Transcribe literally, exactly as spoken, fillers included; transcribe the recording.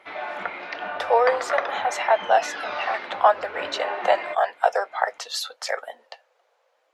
Tourism has had less impact on the region than on other parts of Switzerland.